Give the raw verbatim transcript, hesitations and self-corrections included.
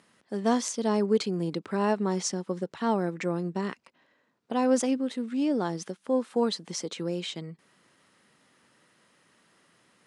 Thus did I wittingly deprive myself of the power of drawing back, but I was able to realize the full force of the situation.